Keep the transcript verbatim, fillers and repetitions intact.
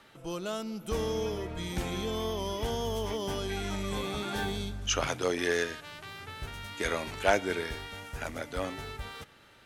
شهدای گرانقدر همدان